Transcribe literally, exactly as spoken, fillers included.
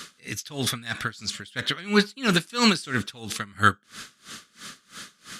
it's told from that person's perspective. I mean, was, you know, the film is sort of told from her